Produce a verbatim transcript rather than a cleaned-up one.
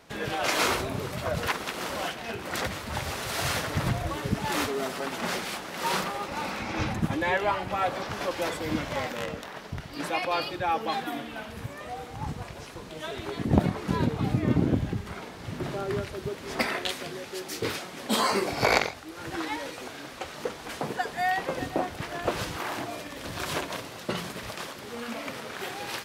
And I rang part to put up your same method. It's a part of that back.